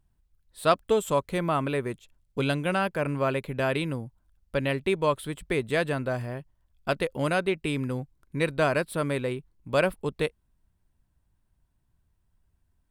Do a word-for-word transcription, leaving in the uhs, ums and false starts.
ਸਭ ਤੋਂ ਸੌਖੇ ਮਾਮਲੇ ਵਿੱਚ, ਉਲੰਘਣਾ ਕਰਨ ਵਾਲੇ ਖਿਡਾਰੀ ਨੂੰ ਪੈਨਲਟੀ ਬਾਕਸ ਵਿੱਚ ਭੇਜਿਆ ਜਾਂਦਾ ਹੈ ਅਤੇ ਉਹਨਾਂ ਦੀ ਟੀਮ ਨੂੰ ਨਿਰਧਾਰਤ ਸਮੇਂ ਲਈ ਬਰਫ ਉੱਤੇ